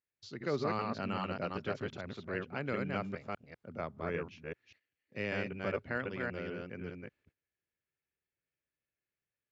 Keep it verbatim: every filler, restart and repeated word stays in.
It goes on and on about the different types of bridge. I know nothing about bridge, and but apparently in the in the